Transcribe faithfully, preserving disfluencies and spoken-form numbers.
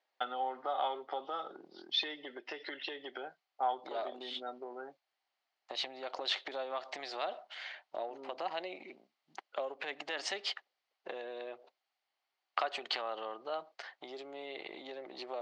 Yani orada Avrupa'da şey gibi, tek ülke gibi Avrupa Birliği'nden dolayı. Ya şimdi yaklaşık bir ay vaktimiz var Avrupa'da. Hmm. Hani Avrupa'ya gidersek e, kaç ülke var orada? yirmi yirmi civarı